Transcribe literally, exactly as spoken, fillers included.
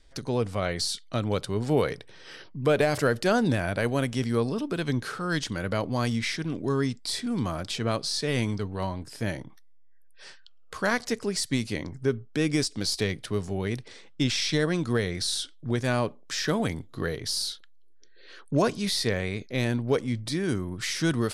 practical advice on what to avoid. But after I've done that, I want to give you a little bit of encouragement about why you shouldn't worry too much about saying the wrong thing. Practically speaking, the biggest mistake to avoid is sharing grace without showing grace. What you say and what you do should reflect